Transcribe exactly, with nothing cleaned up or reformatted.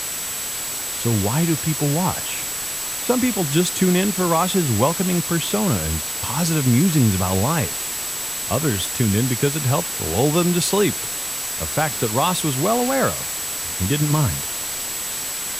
So why do people watch? Some people just tune in for Ross's welcoming persona and positive musings about life. Others tuned in because it helped lull them to sleep, a fact that Ross was well aware of and didn't mind.